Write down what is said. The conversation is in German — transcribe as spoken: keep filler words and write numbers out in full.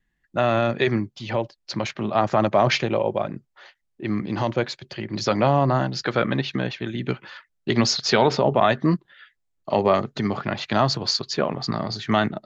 äh, eben, die halt zum Beispiel auf einer Baustelle arbeiten, im, in Handwerksbetrieben, die sagen, ah, nein, das gefällt mir nicht mehr, ich will lieber irgendwas Soziales arbeiten, aber die machen eigentlich genauso was Soziales. Ne? Also ich meine,